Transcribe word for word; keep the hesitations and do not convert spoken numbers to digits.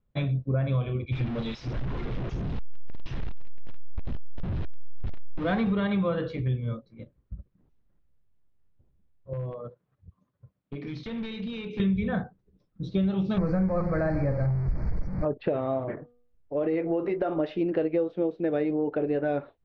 पुरानी हॉलीवुड की फिल्मों जैसी। पुरानी पुरानी बहुत अच्छी फिल्में होती है। और ये क्रिश्चियन बेल की एक फिल्म थी ना, उसके अंदर उसने वजन बहुत बढ़ा लिया था। अच्छा हाँ। और एक वो थी द मशीन करके, उसमें उसने भाई वो कर दिया था,